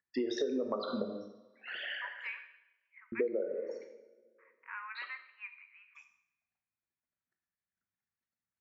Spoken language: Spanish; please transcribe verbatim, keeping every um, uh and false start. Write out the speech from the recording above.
Sí, esa es la más común. Okay. Dólares.